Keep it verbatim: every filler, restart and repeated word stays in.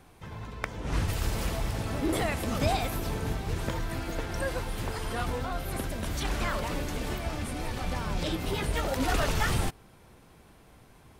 Nerf this! All systems checked out! A P S will never stop!